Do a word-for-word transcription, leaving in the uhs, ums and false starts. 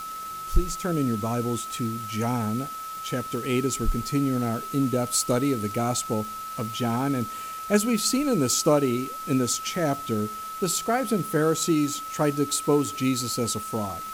Please turn in your Bibles to John chapter eight as we're continuing our in-depth study of the Gospel of John. And as we've seen in this study, in this chapter, the scribes and Pharisees tried to expose Jesus as a fraud.